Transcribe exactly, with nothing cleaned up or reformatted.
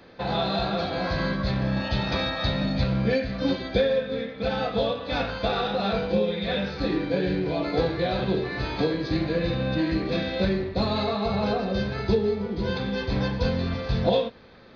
Escutei e pra boca fala, conhece meio afogado, coincidente respeitado.